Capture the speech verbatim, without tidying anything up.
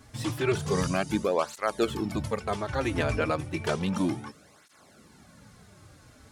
si virus corona di bawah seratus untuk pertama kalinya dalam tiga minggu.